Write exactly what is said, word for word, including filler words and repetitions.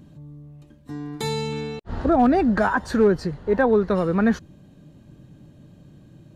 তবে অনেক গাছ রয়েছে এটা বলতে হবে, মানে